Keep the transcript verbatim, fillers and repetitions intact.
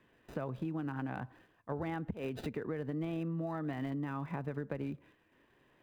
So he went on a, a rampage to get rid of the name Mormon and now have everybody